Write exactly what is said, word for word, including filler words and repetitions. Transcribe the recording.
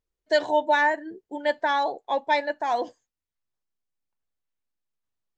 roubar o Natal ao Pai Natal.